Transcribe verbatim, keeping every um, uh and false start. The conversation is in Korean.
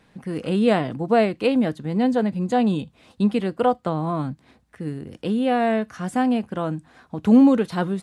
그 에이알 모바일 게임이었죠. 몇 년 전에 굉장히 인기를 끌었던 그 에이알 가상의 그런 동물을 잡을